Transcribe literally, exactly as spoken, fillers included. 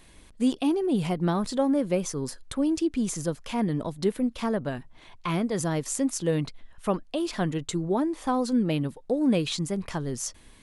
The enemy had mounted on their vessels twenty pieces of cannon of different caliber, and, as I have since learnt, from eight hundred to one thousand men of all nations and colours.